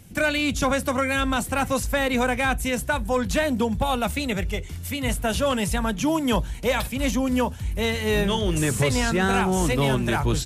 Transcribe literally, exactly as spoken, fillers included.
Traliccio, questo programma stratosferico, ragazzi, e sta volgendo un po' alla fine, perché fine stagione, siamo a giugno e a fine giugno eh, non ne se possiamo ne andrà, se non ne andrà ne possiamo